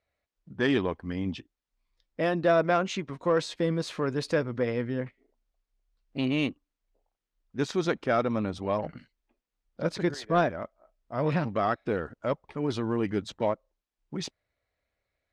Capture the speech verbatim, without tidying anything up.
They look mangy. And uh, mountain sheep, of course, famous for this type of behavior. Mm-hmm. This was at Catamount as well. That's, That's a good spot. Area. I went yeah. back there. Up, it was a really good spot. We